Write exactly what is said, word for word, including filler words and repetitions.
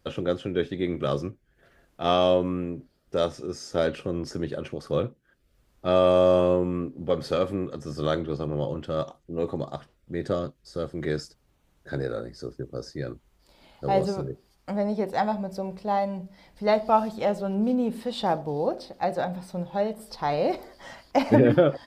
schon ganz schön durch die Gegend blasen. Ähm, das ist halt schon ziemlich anspruchsvoll. Ähm, beim Surfen, also solange du, sagen wir mal, unter null Komma acht Meter surfen gehst, kann dir da nicht so viel passieren. Da brauchst du Also, nicht. wenn ich jetzt einfach mit so einem kleinen, vielleicht brauche ich eher so ein Mini-Fischerboot, also einfach so ein Holzteil, ähm, Ja.